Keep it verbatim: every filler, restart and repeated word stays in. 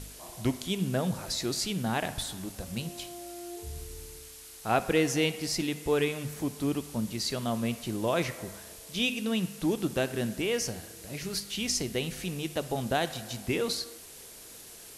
do que não raciocinar absolutamente. Apresente-se-lhe, porém, um futuro condicionalmente lógico, digno em tudo da grandeza, da justiça e da infinita bondade de Deus,